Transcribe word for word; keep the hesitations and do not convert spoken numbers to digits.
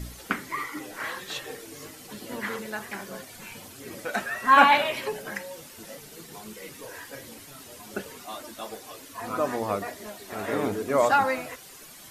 You'll be the last one. Hi. Oh, it's a double hug. Double hug. You're awesome. Sorry.